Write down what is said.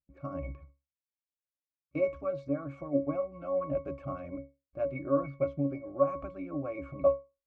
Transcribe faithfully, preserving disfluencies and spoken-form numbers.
kind. It was therefore well known at the time that the Earth was moving rapidly away from the